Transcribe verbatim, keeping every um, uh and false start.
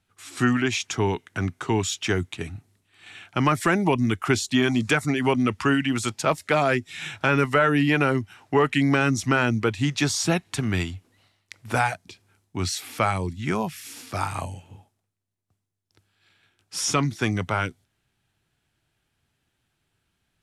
foolish talk and coarse joking. And my friend wasn't a Christian. He definitely wasn't a prude. He was a tough guy and a very, you know, working man's man. But he just said to me, that was foul. You're foul. Something about